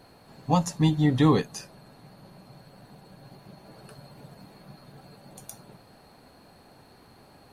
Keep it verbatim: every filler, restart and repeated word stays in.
What made you do it?